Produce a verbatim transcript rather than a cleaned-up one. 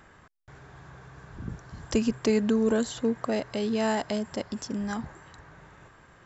ты ты дура сука я это иди нахуй